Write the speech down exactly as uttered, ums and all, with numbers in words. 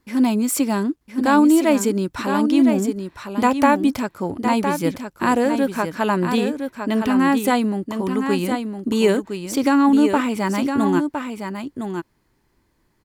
होनायनि सिगां गावनि रायजोनि फालांगि मुं डाटा बिथाखौ नायबिजिर आरो रोखा खालाम दि नोंथाङा जाय मुंखौ लुगैयो बेयो सिगाङावनो बाहायजानाय नङा।